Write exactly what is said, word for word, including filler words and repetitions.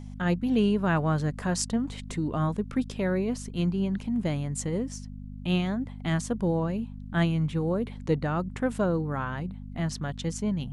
I believe I was accustomed to all the precarious Indian conveyances, and, as a boy, I enjoyed the dog travaux ride as much as any.